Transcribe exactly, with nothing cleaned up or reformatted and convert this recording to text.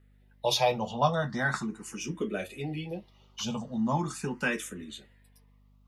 Als hij nog langer dergelijke verzoeken blijft indienen, zullen we onnodig veel tijd verliezen.